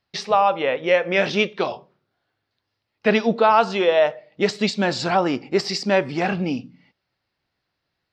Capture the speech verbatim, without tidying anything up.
slávě je měřítko, který ukazuje, jestli jsme zralí, jestli jsme věrní.